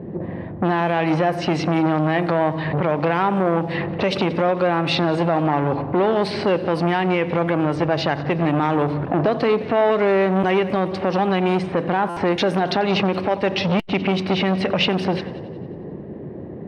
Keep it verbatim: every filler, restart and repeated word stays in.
na realizację zmienionego programu. Wcześniej program się nazywał Maluch Plus, po zmianie program nazywa się Aktywny Maluch. Do tej pory na jedno tworzone miejsce pracy przeznaczaliśmy kwotę trzydzieści pięć tysięcy osiemset